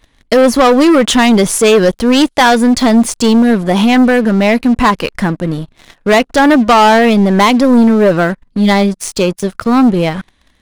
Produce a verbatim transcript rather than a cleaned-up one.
It was while we were trying to save a three thousand ton steamer of the Hamburg American Packet Company, wrecked on a bar in the Magdalena River, United States of Colombia.